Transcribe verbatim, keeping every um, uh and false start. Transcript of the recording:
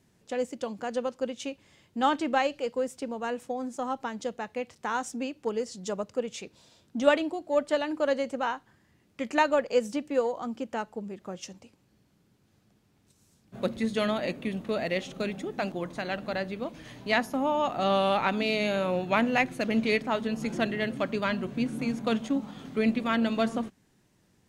चालीस टंका जबत करिछि। नौटी बाइक इक्कीस टी मोबाइल फोन सह पांच पैकेट तास भी पुलिस जबत करिछि। जुआड़ी को कोर्ट चालान करा जायथिबा टिटलागढ़ एसडीपीओ अंकिता कुंभीर कहछन्ती। पच्चीस जन एक्यूज को अरेस्ट करिछु तां कोर्ट चालान करा जिवो। या सह आमे one lakh seventy eight thousand six hundred and forty one rupees seize करछु। Twenty one numbers of